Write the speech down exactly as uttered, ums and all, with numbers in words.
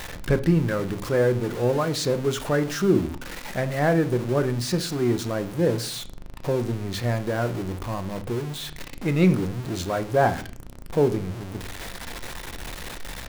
Peppino declared that all I said was quite true, and added that what in Sicily is like this, holding his hand out with the palm upwards, in England is like that, holding it with the